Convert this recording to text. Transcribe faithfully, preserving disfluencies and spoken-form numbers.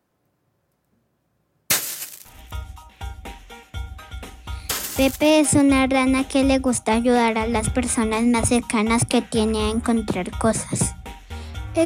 Pepe es una rana que le gusta ayudar a las personas más cercanas que tiene a encontrar cosas.